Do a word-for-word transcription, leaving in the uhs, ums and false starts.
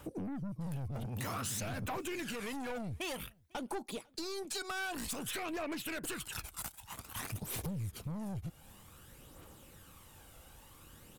Kasse, dat doe ik je in, jong. Hier, een koekje. Eentje maar. Zo gaan, ja, mister Hebzucht.